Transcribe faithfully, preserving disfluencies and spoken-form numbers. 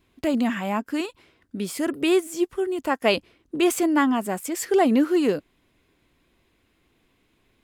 फोथायनो हायाखै बिसोर बे जिफोरनि थाखाय बेसेन नाङाजासे सोलायनो होयो!